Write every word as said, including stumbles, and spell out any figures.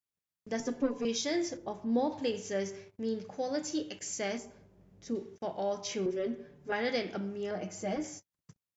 Does the provisions of more places mean quality access to for all children rather than a mere access?